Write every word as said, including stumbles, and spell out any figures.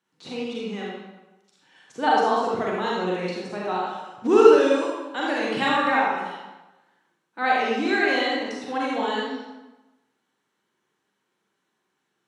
changing him. So that was also part of my motivation. So I thought, woo-hoo, I'm going to encounter God. All right, a year in, it's twenty-one.